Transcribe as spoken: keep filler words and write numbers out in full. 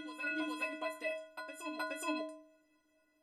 Pasteur.